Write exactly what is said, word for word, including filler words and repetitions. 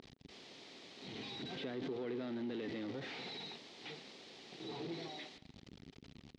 शाही पकौड़े का आनंद लेते हैं फिर।